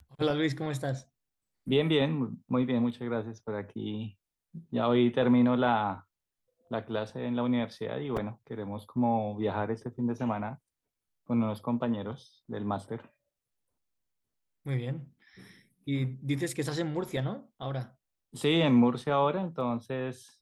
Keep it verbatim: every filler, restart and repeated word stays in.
Hola Luis, ¿cómo estás? Bien, bien, mu- muy bien, muchas gracias por aquí. Ya hoy termino la, la clase en la universidad y bueno, queremos como viajar este fin de semana con unos compañeros del máster. Muy bien. Y dices que estás en Murcia, ¿no? Ahora. Sí, en Murcia ahora, entonces